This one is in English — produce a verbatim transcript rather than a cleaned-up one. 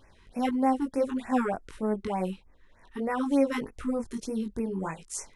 He had never given her up for a day, and now the event proved that he had been right.